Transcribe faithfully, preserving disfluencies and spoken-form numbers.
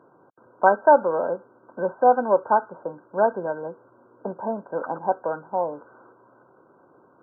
By February, the seven were practicing regularly in Painter and Hepburn halls.